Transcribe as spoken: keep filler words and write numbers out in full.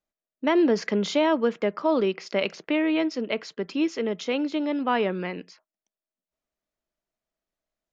Members can share with their colleagues their experience and expertise in a changing environment.